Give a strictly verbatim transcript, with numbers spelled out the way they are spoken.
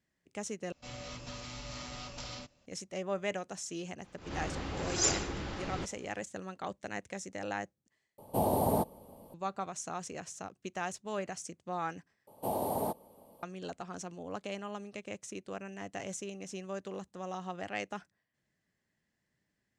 käsitellä. Ja sitten ei voi vedota siihen, että pitäisi oikein virallisen järjestelmän kautta näitä käsitellä. Että vakavassa asiassa pitäisi voida sitten vaan millä tahansa muulla keinolla, minkä keksii tuoda näitä esiin. Ja siinä voi tulla tavallaan havereita.